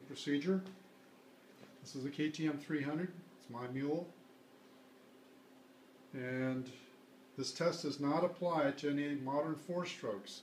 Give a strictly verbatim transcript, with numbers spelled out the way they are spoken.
Procedure. This is a K T M three hundred. It's my mule. And this test does not apply to any modern four strokes.